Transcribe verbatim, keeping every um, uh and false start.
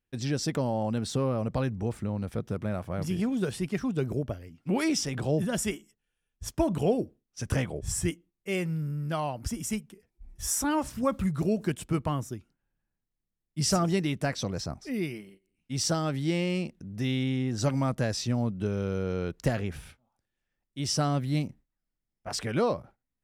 Dit, je sais qu'on aime ça. On a parlé de bouffe, là. On a fait plein d'affaires. C'est, puis... quelque, chose de, c'est quelque chose de gros, pareil. Oui, c'est gros. C'est, c'est pas gros. C'est très gros. C'est énorme. C'est, c'est cent fois plus gros que tu peux penser. Il s'en vient des taxes sur l'essence. Et... Il s'en vient des augmentations de tarifs. Il s'en vient... Parce que là,